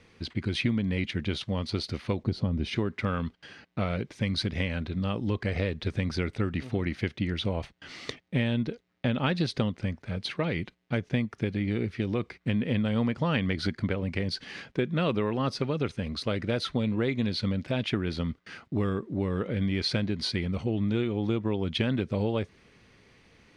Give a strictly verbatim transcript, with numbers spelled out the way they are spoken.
is because human nature just wants us to focus on the short-term uh, things at hand and not look ahead to things that are thirty, forty, fifty years off. And and I just don't think that's right. I think that if you look, and, and Naomi Klein makes a compelling case that no, there were lots of other things. Like that's when Reaganism and Thatcherism were were in the ascendancy, and the whole neoliberal agenda, the whole